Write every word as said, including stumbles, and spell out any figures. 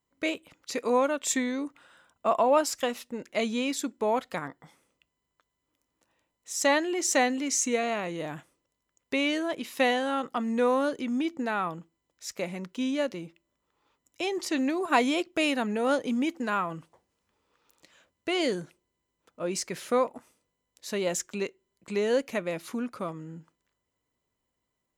B til otteogtyve og overskriften er Jesu bortgang. Sandelig, sandelig siger jeg jer, beder I faderen om noget i mit navn, skal han give jer det. Indtil nu har I ikke bedt om noget i mit navn. Bed, og I skal få, så jeres glæde kan være fuldkommen.